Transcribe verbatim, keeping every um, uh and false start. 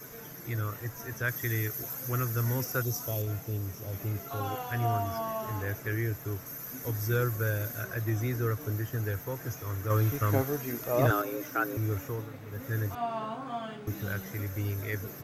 You know, it's it's actually one of the most satisfying things I think for anyone in their career to observe a, a a disease or a condition they're focused on going He from, covered you you up. know, your shoulders with a clinic Oh, to honey. actually being able